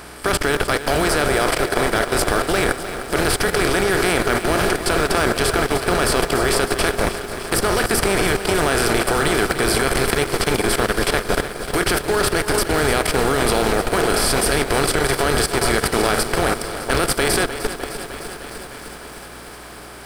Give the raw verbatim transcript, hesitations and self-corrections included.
Frustrated, I always have the option of coming back to this part later, but in a strictly linear game, I'm one hundred percent of the time just gonna go kill myself to reset the checkpoint. It's not like this game even penalizes me for it either, because you have infinite continues from every checkpoint, which of course makes exploring the optional rooms all the more pointless, since any bonus rooms you find just gives you extra lives and points. And let's face it,